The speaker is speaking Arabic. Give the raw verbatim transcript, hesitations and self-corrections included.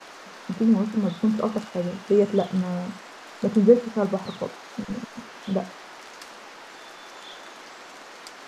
أكيد المواسم ما بتكونش ألطف حاجة ديّة لأ، ما ما تنزلش فيها البحر خالص، يعني لأ.